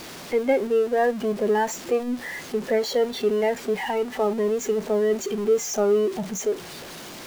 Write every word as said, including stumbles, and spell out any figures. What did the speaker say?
And that may well be the lasting impression he left behind for many Singaporeans in this sorry episode.